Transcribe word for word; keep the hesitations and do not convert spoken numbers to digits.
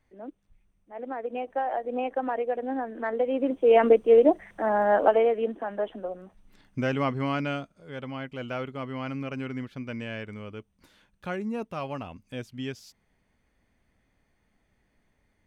എന്നാലും അതിനെയൊക്കെ അതിനെയൊക്കെ മറികടന്ന് നല്ല രീതിയിൽ ചെയ്യാൻ പറ്റിയതിൽ വളരെയധികം സന്തോഷം തോന്നുന്നു. എന്തായാലും അഭിമാനകരമായിട്ടുള്ള എല്ലാവർക്കും അഭിമാനം നിറഞ്ഞൊരു നിമിഷം തന്നെയായിരുന്നു അത്. കഴിഞ്ഞ തവണ എസ് ബി എസ്